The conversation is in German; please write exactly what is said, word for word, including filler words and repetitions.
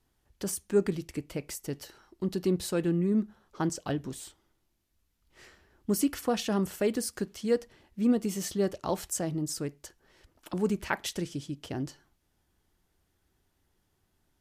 das Bürgerlied getextet, unter dem Pseudonym Hans Albus. Musikforscher haben viel diskutiert, wie man dieses Lied aufzeichnen sollte, wo die Taktstriche hinkehren.